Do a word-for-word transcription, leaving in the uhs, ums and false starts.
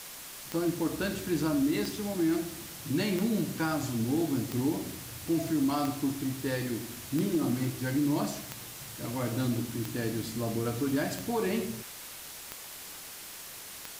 Então é importante frisar neste momento, nenhum caso novo entrou, confirmado por critério minimamente diagnóstico, aguardando critérios laboratoriais, porém,